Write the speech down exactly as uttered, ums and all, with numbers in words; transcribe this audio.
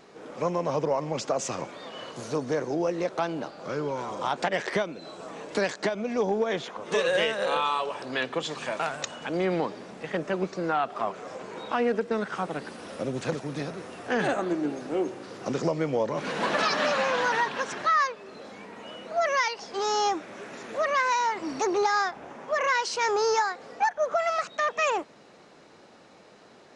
رانا نهضروا على الماتش تاع السهره. الزبير هو اللي قالنا. ايوا على طريق كامل، طريق كامل وهو يشكر. اه واحد ما ينكرش الخير. آه. عمي ميمون يا اخي انت قلت لنا بقاو. اه يا درت لك خاطرك. انا قلتها لك ولدي هذا. اه عمي ميمون عندك لا ميموار. وراه القسقال وراه الحليب وراه الدقله وراه الشاميه، لكن كلهم محطوطين.